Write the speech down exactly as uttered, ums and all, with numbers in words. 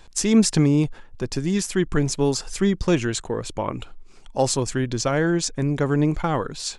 It seems to me that to these three principles three pleasures correspond, also three desires and governing powers.